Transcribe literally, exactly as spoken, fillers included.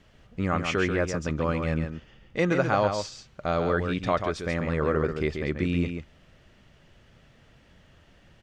you know, I'm sure he had something going in into the house uh, where he talked to his family or whatever the case may be.